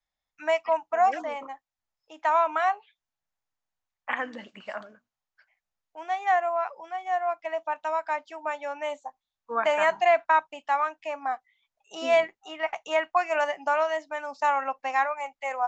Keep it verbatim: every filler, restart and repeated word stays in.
me compró cena y estaba mal. Anda el diablo. Una yaroa, una yaroa que le faltaba cachú, mayonesa. Guacamole. Tenía tres papas y estaban quemadas. Y, sí. el, y, la, y el pollo lo, no lo desmenuzaron, lo pegaron entero.